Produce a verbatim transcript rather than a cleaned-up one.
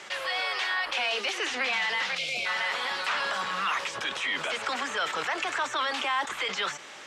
Hey, this is Rihanna. Un max de tubes. C'est ce qu'on vous offre vingt-quatre heures sur vingt-quatre, sept jours.